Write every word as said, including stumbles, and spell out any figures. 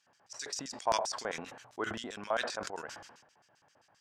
sixties pop swing would be in my tempo range.